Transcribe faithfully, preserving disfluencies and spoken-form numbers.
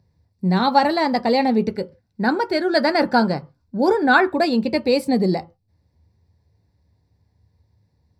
நான் வரல அந்த கல்யாண வீட்டுக்கு. நம்ம தெருவுல தானே இருக்காங்க. ஒரு நாள் கூட என்கிட்ட பேசினதில்ல.